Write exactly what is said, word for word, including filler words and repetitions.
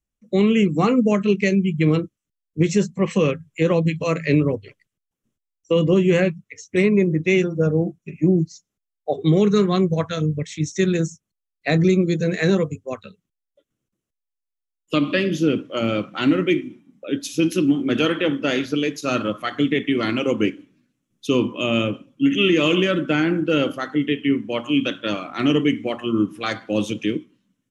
only one bottle can be given, which is preferred, aerobic or anaerobic. So though you had explained in detail the use of more than one bottle, but she still is haggling with an anaerobic bottle. Sometimes uh, uh, anaerobic, it's, since the majority of the isolates are facultative anaerobic, so uh, little earlier than the facultative bottle, that uh, anaerobic bottle will flag positive.